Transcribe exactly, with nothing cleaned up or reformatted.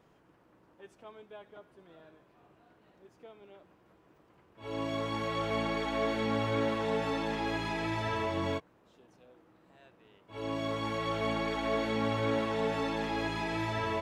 It's coming back up to me, Annie. It's coming up. Shit's heavy. Heavy.